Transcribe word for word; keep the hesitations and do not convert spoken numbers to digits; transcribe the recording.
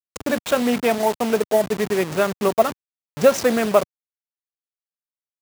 Description మీకు ఏం అవసరం లేదు కాంపిటేటివ్ ఎగ్జామ్స్ లోపల. Just remember